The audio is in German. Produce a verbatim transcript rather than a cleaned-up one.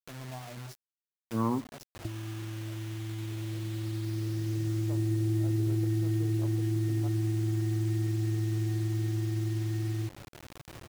Nummer eins. Ja.